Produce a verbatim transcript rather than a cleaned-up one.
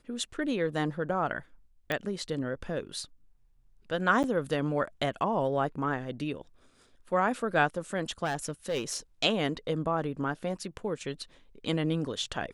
who was prettier than her daughter, at least in repose. But neither of them were at all like my ideal, for I forgot the French class of face and embodied my fancy portraits in an English type.